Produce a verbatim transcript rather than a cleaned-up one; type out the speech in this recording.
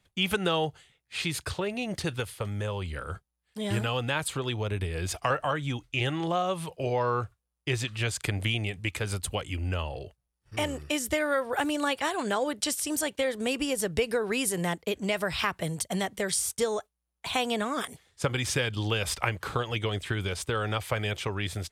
even though she's clinging to the familiar, yeah. you know, and that's really what it is. Are are you in love, or is it just convenient because it's what you know? And is there a, I mean, like, I don't know. It just seems like there maybe is a bigger reason that it never happened and that they're still hanging on. Somebody said, list, I'm currently going through this. There are enough financial reasons